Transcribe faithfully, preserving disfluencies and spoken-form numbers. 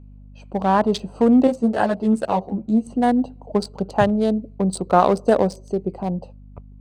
Sporadische Funde sind allerdings auch um Island, Großbritannien und sogar aus der Ostsee bekannt.